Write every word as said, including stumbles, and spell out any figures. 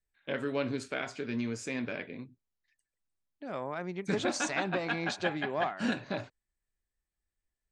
Everyone who's faster than you is sandbagging. No, I mean, there's no sandbagging H W R.